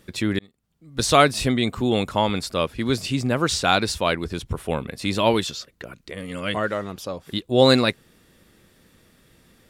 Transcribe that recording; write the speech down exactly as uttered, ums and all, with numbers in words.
attitude. Besides him being cool and calm and stuff, he was he's never satisfied with his performance. He's always just like, God damn, you know, like, hard on himself. Well, and like